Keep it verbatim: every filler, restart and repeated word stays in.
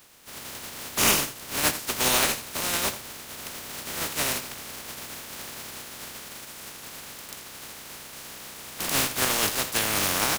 That's the boy. Hello? You're okay. The little girl is up there on the rock.